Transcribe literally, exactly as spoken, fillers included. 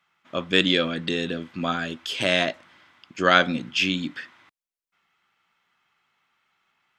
a video I did of my cat driving a Jeep.